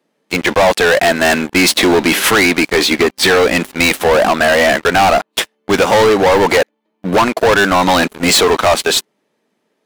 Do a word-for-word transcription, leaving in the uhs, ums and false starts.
in Gibraltar, and then these two will be free because you get zero infamy for Almeria and Granada. With the Holy War, we'll get one quarter normal infamy, so it'll cost us